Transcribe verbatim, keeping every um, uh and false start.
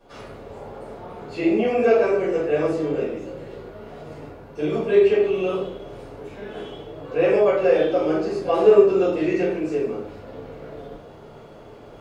Genuine గా కనపడిన ప్రేమ cinema ఇది. తెలుగు ప్రేక్షకుల్లో ప్రేమ పట్ల ఎంత మంచి స్పందన ఉంటుందో తెలియజెప్పిన సినిమా.